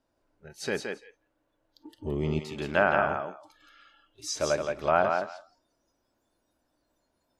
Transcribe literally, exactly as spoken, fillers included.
That's it. What we need to do now is select the glass,